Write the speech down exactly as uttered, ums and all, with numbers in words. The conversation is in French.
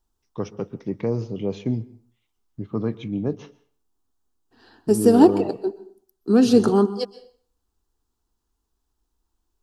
Je coche pas toutes les cases, je l'assume. Il faudrait que je m'y mette. Mais c'est Mais vrai que euh, moi, j'ai vas-y. grandi